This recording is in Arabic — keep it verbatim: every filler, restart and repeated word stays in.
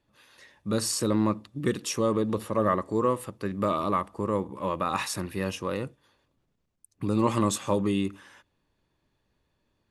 بس لما كبرت شوية بقيت بتفرج على كورة، فابتديت بقى ألعب كورة وأبقى أحسن فيها شوية. بنروح أنا وأصحابي.